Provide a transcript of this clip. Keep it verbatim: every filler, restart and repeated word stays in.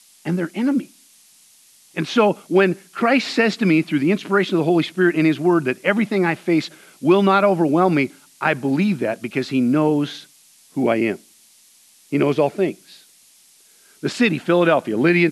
and their enemy. And so when Christ says to me through the inspiration of the Holy Spirit in his word that everything I face will not overwhelm me, I believe that because he knows who I am. He knows all things. The city, Philadelphia, Lydia